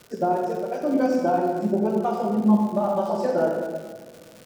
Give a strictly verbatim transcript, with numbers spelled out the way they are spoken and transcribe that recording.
cidade, essa universidade, desenvolvendo nacionalismo na, na sociedade.